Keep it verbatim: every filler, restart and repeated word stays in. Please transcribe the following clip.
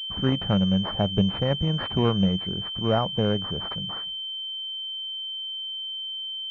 three tournaments have been Champions Tour majors throughout their existence.